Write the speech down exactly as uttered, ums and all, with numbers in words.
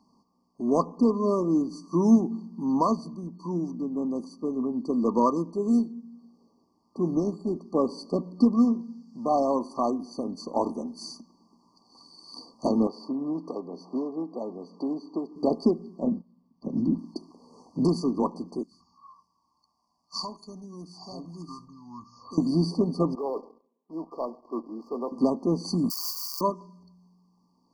Whatever is true must be proved in an experimental laboratory to make it perceptible by our five sense organs. I must see it, I must hear it, I must taste it, touch it, and, and eat it. This is what it is. How can you establish existence of God? You can't produce on a platter seed. God